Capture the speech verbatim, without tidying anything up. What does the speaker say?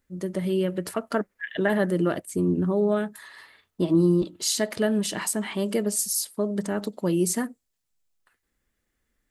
ده, ده هي بتفكر بعقلها دلوقتي ان هو يعني شكلا مش احسن حاجة بس الصفات بتاعته كويسة.